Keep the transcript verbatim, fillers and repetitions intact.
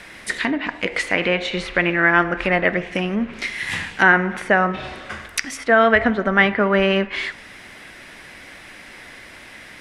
kind of excited. She's running around looking at everything. Um, so stove, it comes with a microwave.